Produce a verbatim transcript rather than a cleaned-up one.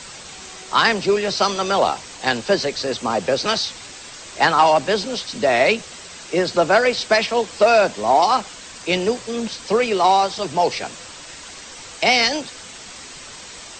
I'm Julius Sumner Miller, and physics is my business. And our business today is the very special third law in Newton's three laws of motion. And